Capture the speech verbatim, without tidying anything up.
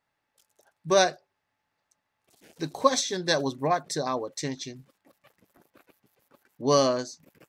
But the question that was brought to our attention was